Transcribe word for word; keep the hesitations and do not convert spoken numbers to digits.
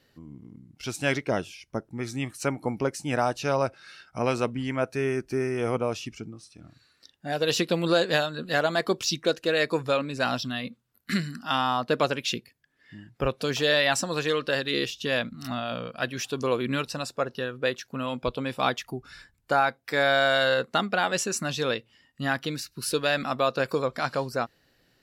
přesně jak říkáš, pak my s ním chceme komplexní hráče, ale, ale zabíjíme ty, ty jeho další přednosti. No. A já tady ještě k tomuhle, já, já dám jako příklad, který je jako velmi zářnej a to je Patrik Šik. Hmm. Protože já jsem ho zažil tehdy ještě, ať už to bylo v juniorce na Spartě, v Bčku nebo potom i v Ačku, tak tam právě se snažili nějakým způsobem, a byla to jako velká kauza,